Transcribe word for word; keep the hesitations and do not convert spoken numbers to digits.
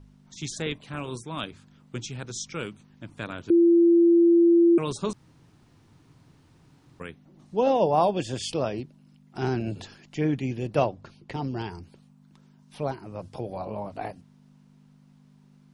She saved Carol's life when she had a stroke and fell out of Carol's husband. Well, I was asleep and Judy the dog come round, flat of a paw like that.